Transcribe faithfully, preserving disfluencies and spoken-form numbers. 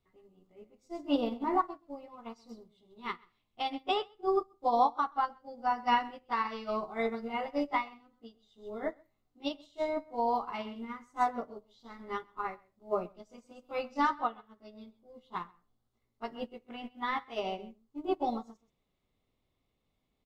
natin dito. Ibig sabihin, malaki po yung resolution niya. And take note po, kapag po gagamit tayo or maglalagay tayo ng picture, make sure po ay nasa loob siya ng artboard. Kasi say for example, nakaganyan po siya. Pag ipiprint natin, hindi po masasakit.